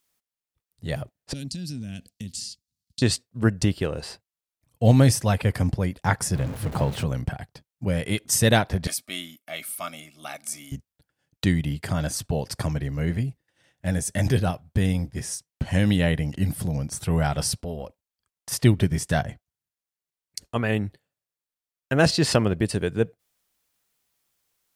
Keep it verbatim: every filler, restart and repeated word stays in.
Yeah. So in terms of that, it's just ridiculous. Almost like a complete accident for Cultural Impact, where it set out to just be a funny, ladsy, duty kind of sports comedy movie, and it's ended up being this permeating influence throughout a sport still to this day. I mean, and that's just some of the bits of it. The,